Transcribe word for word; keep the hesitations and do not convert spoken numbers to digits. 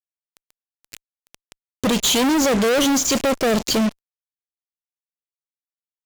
Причина задолженности по карте.